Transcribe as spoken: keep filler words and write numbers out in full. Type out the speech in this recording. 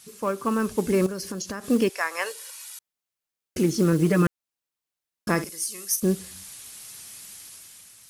vollkommen problemlos vonstatten gegangen. Wirklich immer wieder mal die Frage des Jüngsten.